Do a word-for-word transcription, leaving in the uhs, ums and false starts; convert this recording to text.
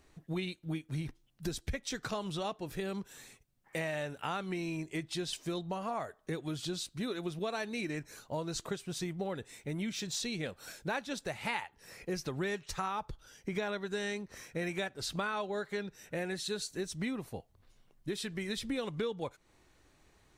we we we this picture comes up of him, and I mean, it just filled my heart. It was just beautiful. It was what I needed on this Christmas Eve morning. And you should see him. Not just the hat. It's the red top. He got everything. And he got the smile working. And it's just, it's beautiful. This should be, this should be on a billboard.